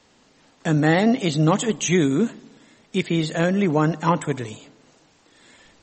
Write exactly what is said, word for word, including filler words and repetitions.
A man is not a Jew if he is only one outwardly,